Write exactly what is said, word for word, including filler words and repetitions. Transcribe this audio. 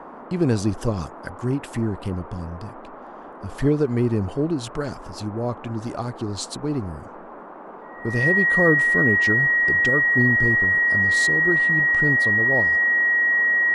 Even as he thought, a great fear came upon Dick, a fear that made him hold his breath as he walked into the oculist's waiting room. With the heavy carved furniture, the dark green paper, and the sober-hued prints on the wall,